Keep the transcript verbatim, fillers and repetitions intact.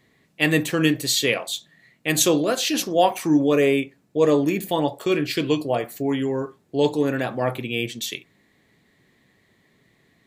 and then turn into sales. And so let's just walk through what a what a lead funnel could and should look like for your local internet marketing agency.